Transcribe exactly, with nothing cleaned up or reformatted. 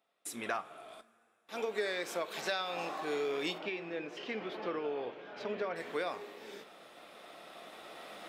있습니다. 한국에서 가장 그 인기 있는 스킨 부스터로 선정을 했고요.